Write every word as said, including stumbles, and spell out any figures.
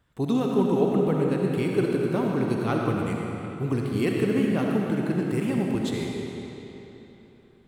புது account open பண்ணுங்கன்னு கேக்குறதுக்கு தான் உங்களுக்கு கால் பண்ணினேன். உங்களுக்கு ஏற்கனவே இந்த அக்கவுண்ட் இருக்குன்னு தெரியாம போச்சே.